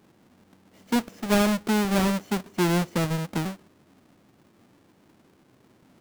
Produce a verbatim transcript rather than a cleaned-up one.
six one two one six zero seven two.